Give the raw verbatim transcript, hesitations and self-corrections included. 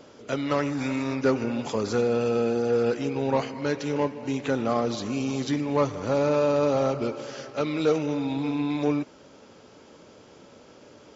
أم عندهم خزائن رحمة ربك العزيز الوهاب أم لهم ملك